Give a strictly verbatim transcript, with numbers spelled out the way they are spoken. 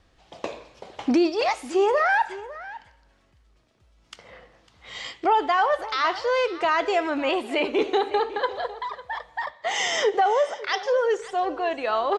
Did you see that? Bro, that was actually goddamn amazing. That was actually so good, yo.